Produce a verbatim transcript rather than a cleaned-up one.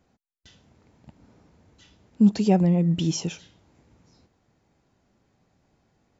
ну ты явно меня бесишь